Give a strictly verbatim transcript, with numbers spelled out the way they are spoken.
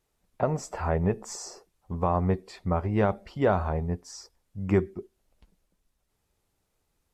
Ernst Heinitz war mit Maria Pia Heinitz geb.